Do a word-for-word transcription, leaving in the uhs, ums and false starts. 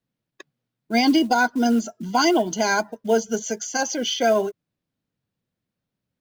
Randy Bachman's "Vinyl Tap" was the successor show